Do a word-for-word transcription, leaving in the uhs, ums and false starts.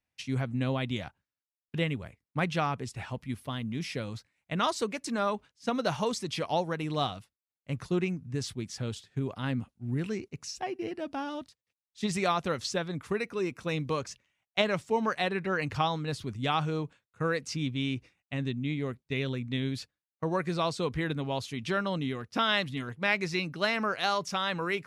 You have no idea. But anyway, my job is to help you find new shows and also get to know some of the hosts that you already love, including this week's host, who I'm really excited about. She's the author of seven critically acclaimed books and a former editor and columnist with Yahoo, Current T V, and the New York Daily News. Her work has also appeared in the Wall Street Journal, New York Times, New York Magazine, Glamour, Elle, Time, Marie